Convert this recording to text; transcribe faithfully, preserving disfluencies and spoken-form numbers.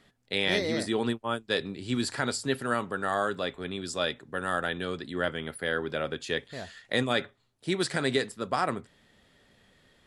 And yeah, he yeah. was the only one that he was kind of sniffing around Bernard, like when he was like, Bernard, I know that you were having an affair with that other chick. Yeah. And like he was kind of getting to the bottom of